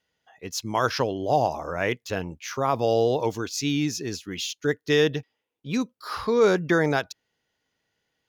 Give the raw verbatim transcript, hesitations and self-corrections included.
It's martial law, right? And travel overseas is restricted. You could, during that